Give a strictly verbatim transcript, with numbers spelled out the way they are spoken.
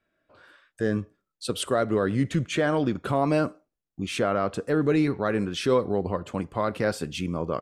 then subscribe to our YouTube channel, leave a comment. We shout out to everybody, right into the show at roll the hard twenty podcast at gmail dot com.